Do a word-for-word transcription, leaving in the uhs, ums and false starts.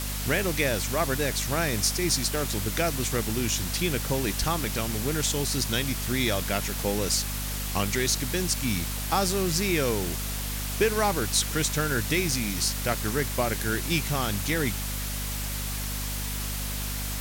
Randall Gaz, Robert X, Ryan, Stacy Startzel, The Godless Revolution, Tina Coley, Tom McDonald, Winter Solstice ninety-three, Algatra Colas, Andre Skabinski, Azo Zio, Ben Roberts, Chris Turner, Daisies, Doctor Rick Boddicker, Econ, Gary